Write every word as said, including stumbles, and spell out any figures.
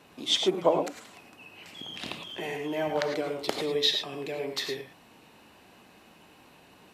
squid pole. And now what I'm going to do is I'm going to